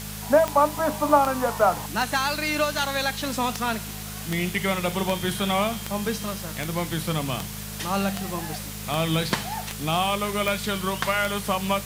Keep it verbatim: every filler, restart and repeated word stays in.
నేను పంపిస్తున్నానని చెప్పాడు. నా శాలరీ ఈ రోజు అరవై లక్షల సంవత్సరానికి. మీ ఇంటికి ఏమైనా డబ్బులు పంపిస్తున్నావా? పంపిస్తున్నా సార్. ఎంత పంపిస్తున్నామా? నాలుగు లక్షలు పంపిస్తున్నా. నాలుగు లక్షలు నాలుగు లక్షల రూపాయలు సంవత్సరం